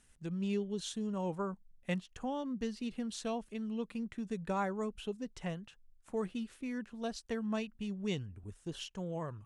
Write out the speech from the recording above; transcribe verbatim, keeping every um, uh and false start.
The meal was soon over, and Tom busied himself in looking to the guy ropes of the tent, for he feared lest there might be wind with the storm.